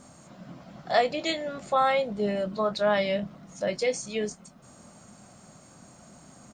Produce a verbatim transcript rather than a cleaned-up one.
I didn't find the blow dryer, so I just used